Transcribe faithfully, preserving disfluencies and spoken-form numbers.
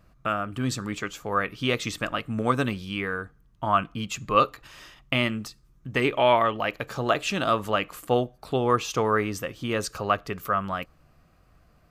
um, doing some research for it, he actually spent like more than a year on each book, and they are like a collection of like folklore stories that he has collected from like